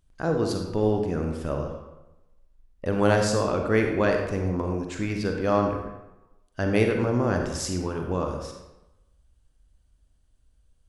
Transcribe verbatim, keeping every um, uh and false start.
I was a bold young fellow, and when I saw a great white thing among the trees up yonder, I made up my mind to see what it was.